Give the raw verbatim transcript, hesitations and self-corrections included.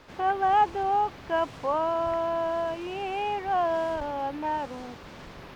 Холодок капает на руку.